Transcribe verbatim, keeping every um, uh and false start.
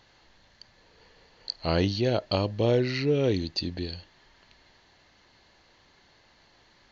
а я обожаю тебя